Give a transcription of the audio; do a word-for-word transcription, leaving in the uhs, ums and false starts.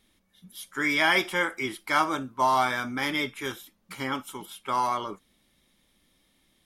Streator is governed by a Manager's Council style of